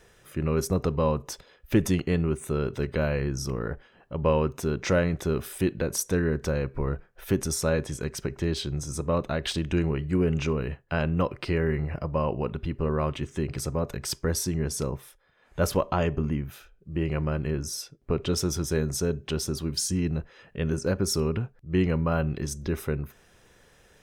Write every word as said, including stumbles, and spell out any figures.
You know, it's not about fitting in with the, the guys or about uh, trying to fit that stereotype or fit society's expectations. It's about actually doing what you enjoy and not caring about what the people around you think. It's about expressing yourself. That's what I believe being a man is. But just as Hussein said, just as we've seen in this episode, being a man is different.